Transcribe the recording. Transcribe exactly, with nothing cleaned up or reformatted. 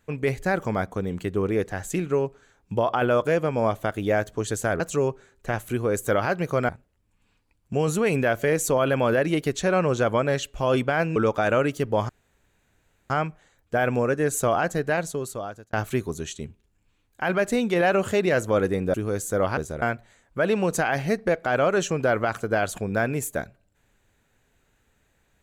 اون بهتر کمک کنیم که دوره تحصیل رو با علاقه و موفقیت پشت سر رو تفریح و استراحت میکنن. موضوع این دفعه سوال مادریه که چرا نوجوانش پایبند به قراری که با هم در مورد ساعت درس و ساعت تفریح گذاشتیم. البته این گله رو خیلی از والدین دارن و استراحت بذارن، ولی متعهد به قرارشون در وقت درس خوندن نیستن.